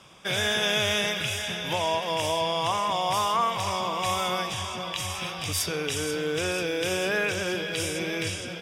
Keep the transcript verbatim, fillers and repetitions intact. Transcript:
Vay Hüseyin